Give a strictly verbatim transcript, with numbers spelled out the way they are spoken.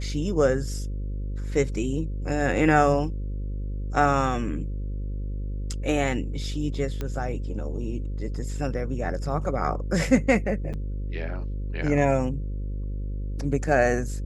she was fifty, uh, you know, um, and she just was like, you know, we this is something we got to talk about. yeah, yeah, you know, because